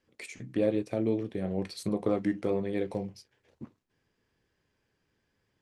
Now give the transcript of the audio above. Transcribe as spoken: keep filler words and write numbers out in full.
Küçük bir yer yeterli olurdu yani. Ortasında o kadar büyük bir alana gerek olmaz.